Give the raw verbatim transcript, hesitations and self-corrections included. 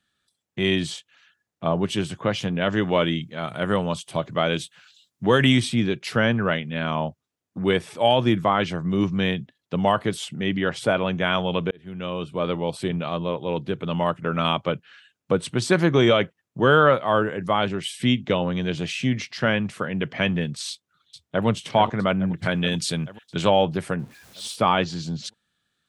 is, uh, which is the question everybody, uh, everyone wants to talk about, is where do you see the trend right now with all the advisor movement? The markets maybe are settling down a little bit. Who knows whether we'll see a little, little dip in the market or not? But, but specifically, like, where are advisors' feet going? And there's a huge trend for independence. Everyone's talking about independence, and there's all different sizes and